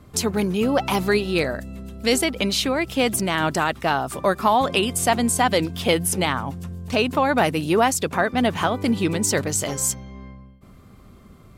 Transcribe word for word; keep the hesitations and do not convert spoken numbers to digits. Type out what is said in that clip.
to renew every year. Visit insure kids now dot gov or call eight seven seven kids now. Paid for by the U S Department of Health and Human Services.